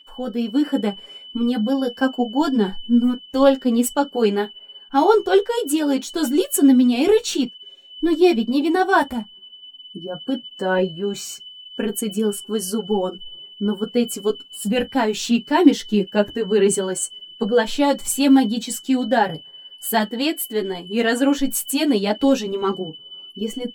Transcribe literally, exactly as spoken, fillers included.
Входа и выхода мне было как угодно, но только неспокойно. А он только и делает, что злится на меня и рычит. Но я ведь не виновата. «Я пытаюсь», — процедил сквозь зубы он. «Но вот эти вот сверкающие камешки, как ты выразилась, поглощают все магические удары. Соответственно, и разрушить стены я тоже не могу. Если